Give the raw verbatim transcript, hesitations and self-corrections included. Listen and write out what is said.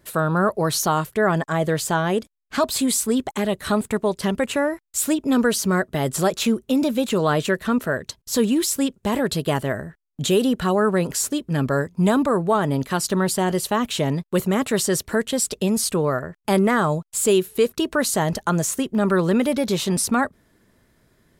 Firmer or softer on either side? Helps you sleep at a comfortable temperature? Sleep Number smart beds let you individualize your comfort so you sleep better together. J D Power ranks Sleep Number number one in customer satisfaction with mattresses purchased in-store. And now, save fifty percent on the Sleep Number limited edition smart